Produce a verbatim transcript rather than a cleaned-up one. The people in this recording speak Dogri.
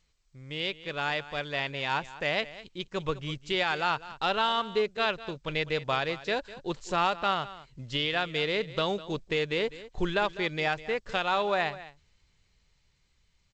में कराए पर लैने आस्तै इक बगीचे आह्‌ला आरामदेह घर तुप्पने दे बारे च उत्साहत आं जेह्ड़ा मेरे द'ऊं कुत्तें दे खु'ल्ला फिरने आस्तै खरा होऐ।